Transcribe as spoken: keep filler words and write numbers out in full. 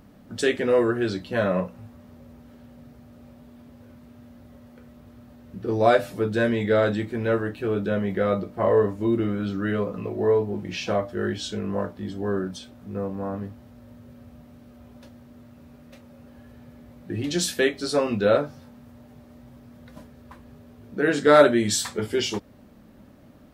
we're taking over his account. The life of a demigod. You can never kill a demigod. The power of voodoo is real, and the world will be shocked very soon. Mark these words. No, mommy. Did he just fake his own death? There's got to be official